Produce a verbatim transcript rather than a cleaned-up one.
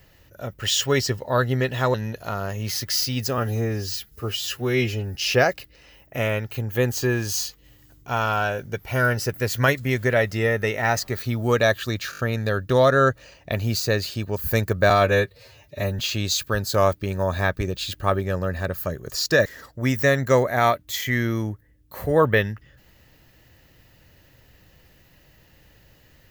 a persuasive argument, how uh, he succeeds on his persuasion check and convinces uh, the parents that this might be a good idea. They ask if he would actually train their daughter, and he says he will think about it. And she sprints off being all happy that she's probably going to learn how to fight with stick. We then go out to Corbin.